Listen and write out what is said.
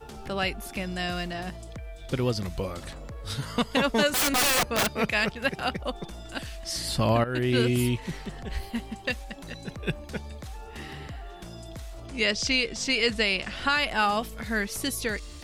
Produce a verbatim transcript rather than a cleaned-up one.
the light skin though, and uh. But it wasn't a bug. It wasn't a bug. I know. Sorry. Yeah, she she is a high elf. Her sister